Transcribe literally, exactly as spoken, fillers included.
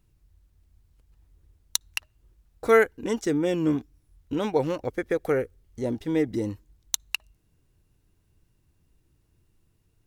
Kor ne nkyɛmu enum no bɔho ɔpepa kor yɛ mpem ebien.